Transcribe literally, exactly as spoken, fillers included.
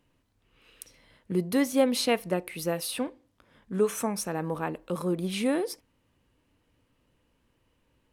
Le deuxième chef d'accusation, l'offense à la morale religieuse,